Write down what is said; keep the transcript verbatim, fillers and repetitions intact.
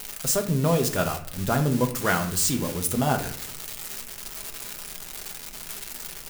A sudden noise got up, and Diamond looked round to see what was the matter.